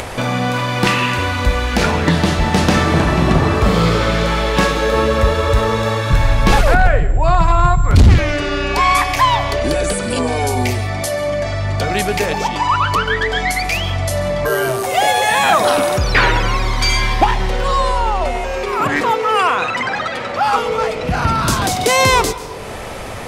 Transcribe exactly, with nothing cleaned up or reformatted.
Hey, what happened? Let's go. Arrivederci.